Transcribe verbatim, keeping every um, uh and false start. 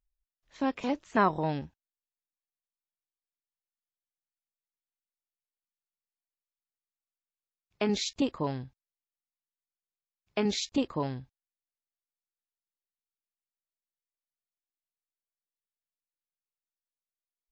Verketzerung, Entstickung, Entstickung,